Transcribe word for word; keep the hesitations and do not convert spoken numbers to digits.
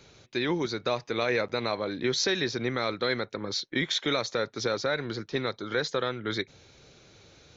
juhuse tahtel Aia tänaval just sellise nime all toimetamas üks külastajate seas äärmiselt hinnatud restoran Lusik.